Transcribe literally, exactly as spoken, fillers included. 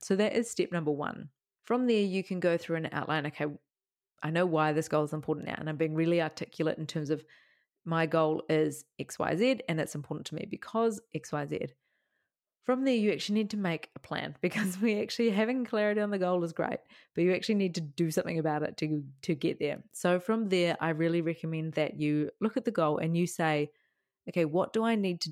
So that is step number one. From there, you can go through and outline, okay, I know why this goal is important now, and I'm being really articulate in terms of my goal is X Y Z, and it's important to me because X Y Z. From there, you actually need to make a plan, because we actually having clarity on the goal is great, but you actually need to do something about it to, to get there. So from there, I really recommend that you look at the goal and you say, okay, what do I need to